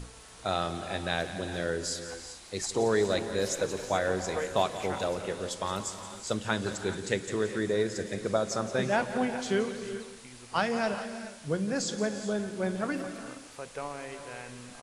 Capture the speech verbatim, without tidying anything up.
Um, and that when there's a story like this that requires a thoughtful, delicate response, sometimes it's good to take two or three days to think about something. At that point too, I had, when this, when, when, when everything... If I die, then...